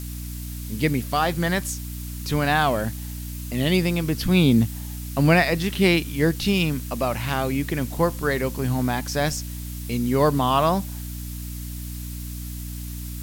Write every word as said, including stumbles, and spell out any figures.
And give me five minutes to an hour and anything in between. I'm going to educate your team about how you can incorporate Oakley Home Access in your model